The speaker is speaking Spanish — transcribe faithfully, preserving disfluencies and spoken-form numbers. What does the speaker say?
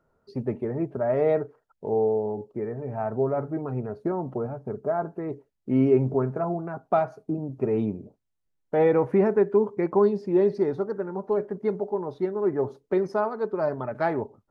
Si te quieres distraer o quieres dejar volar tu imaginación, puedes acercarte y encuentras una paz increíble. Pero fíjate tú, qué coincidencia, eso que tenemos todo este tiempo conociéndolo, yo pensaba que tú eras de Maracaibo.